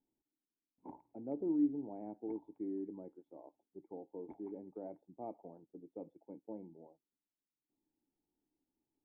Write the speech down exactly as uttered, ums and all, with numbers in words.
Another reason why Apple is superior to Microsoft, the troll posted and grabbed some popcorn for the subsequent flame war.